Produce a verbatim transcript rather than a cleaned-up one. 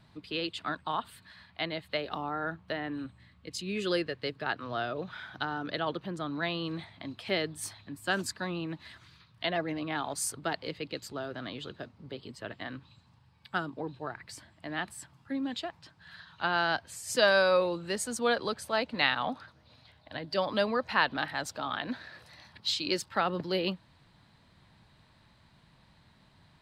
pH aren't off, and if they are, then it's usually that they've gotten low. Um, it all depends on rain and kids and sunscreen and everything else, but if it gets low, then I usually put baking soda in, um, or borax, and that's pretty much it. Uh, so this is what it looks like now, and I don't know where Padma has gone. She is probably